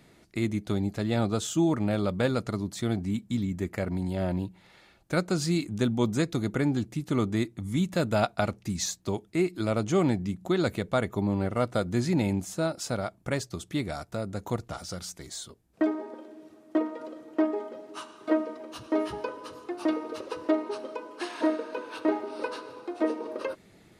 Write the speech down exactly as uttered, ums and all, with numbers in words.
edito in italiano da Sur nella bella traduzione di Ilide Carmignani. Trattasi del bozzetto che prende il titolo de Vita da artisto e la ragione di quella che appare come un'errata desinenza sarà presto spiegata da Cortázar stesso.